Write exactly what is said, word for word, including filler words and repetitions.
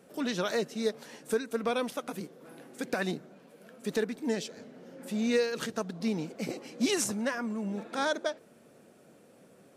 كل الإجراءات هي في البرامج الثقافية، في التعليم، في تربية الناشئة، في الخطاب الديني. يلزم نعملوا مقاربة.